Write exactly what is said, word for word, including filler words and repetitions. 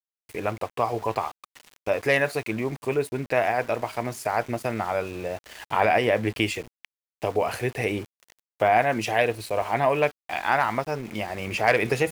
لم تقطعه قطعك، فتلاقي نفسك اليوم خلص وانت قاعد اربع خمس ساعات مثلا على على اي ابلكيشن. طب واخرتها ايه؟ فانا مش عارف الصراحه. انا هقول لك انا عامه يعني مش عارف انت شايف